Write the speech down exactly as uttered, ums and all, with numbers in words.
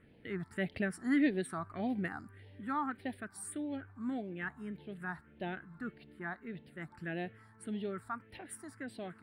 utvecklas i huvudsak av män. Jag har träffat så många introverta, duktiga utvecklare som gör fantastiska saker